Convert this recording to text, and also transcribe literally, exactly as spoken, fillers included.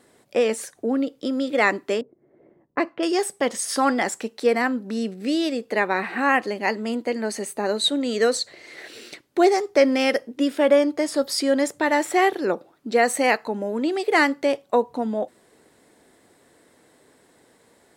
es un inmigrante, aquellas personas que quieran vivir y trabajar legalmente en los Estados Unidos pueden tener diferentes opciones para hacerlo, ya sea como un inmigrante o como